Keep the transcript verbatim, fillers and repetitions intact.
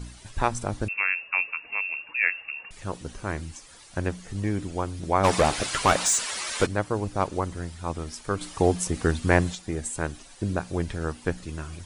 passed up and count the times, and have canoed one wild rapid twice, but never without wondering how those first gold seekers managed the ascent in that winter of fifty-nine.